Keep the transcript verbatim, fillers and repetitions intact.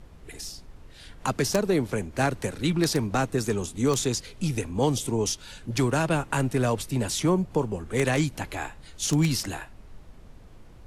A pesar de enfrentar terribles embates de los dioses y de monstruos, lloraba ante la obstinación por volver a Ítaca, su isla.